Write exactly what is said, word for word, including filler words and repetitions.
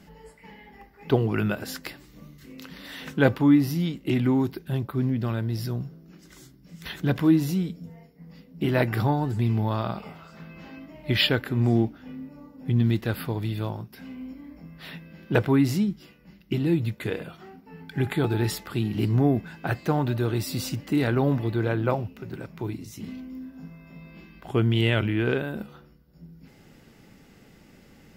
Tombe le masque. La poésie est l'hôte inconnu dans la maison. La poésie est la grande mémoire, et chaque mot une métaphore vivante. La poésie est l'œil du cœur, le cœur de l'esprit. Les mots attendent de ressusciter à l'ombre de la lampe de la poésie. Première lueur,